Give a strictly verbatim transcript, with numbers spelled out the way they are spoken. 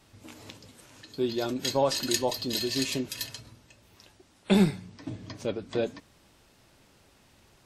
the, um, the vice can be locked into position so that, that